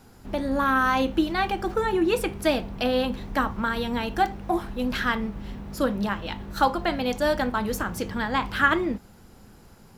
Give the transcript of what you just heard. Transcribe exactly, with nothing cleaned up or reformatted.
เป็นไรปีหน้าแกก็เพิ่งอายุยี่สิบเจ็ดเองกลับมายังไงก็โอ้ยังทันส่วนใหญ่อะเขาก็เป็นเมเนเจอร์กันตอนอายุสามสิบทั้งนั้นแหละทัน